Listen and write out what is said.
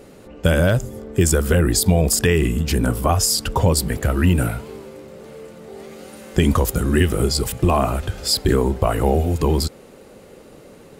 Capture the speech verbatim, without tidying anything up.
The Earth is a very small stage in a vast cosmic arena. Think of the rivers of blood spilled by all those